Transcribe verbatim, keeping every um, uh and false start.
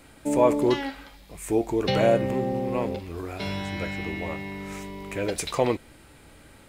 Five chord, a four chord, a bad moon on the rise, and back to the one. Okay, that's a common